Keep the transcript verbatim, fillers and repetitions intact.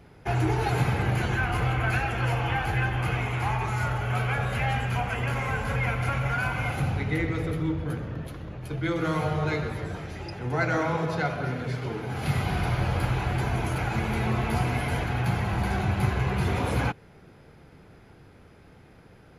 They gave us a blueprint to build our own legacy and write our own chapter in the story.